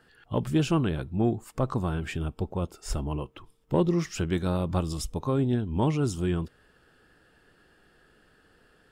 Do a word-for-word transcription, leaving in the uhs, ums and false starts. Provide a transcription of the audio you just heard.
Obwieszony jak muł, wpakowałem się na pokład samolotu. Podróż przebiegała bardzo spokojnie, może z wyjątkiem